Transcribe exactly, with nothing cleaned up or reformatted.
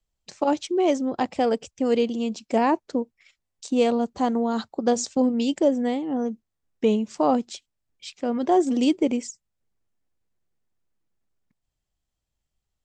Forte mesmo. Aquela que tem orelhinha de gato, que ela tá no arco das formigas, né? Ela é bem forte. Acho que ela é uma das líderes.